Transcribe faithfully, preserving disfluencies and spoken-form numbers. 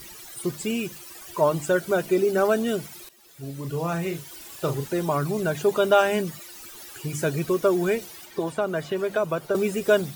सुची, कॉन्सर्ट में अकेली न वञ। मूं ॿुधो आहे त हुते माण्हू नशो कंदा आहिनि। थी सघे थो त उहे तोसां नशे में का बदतमीज़ी कनि।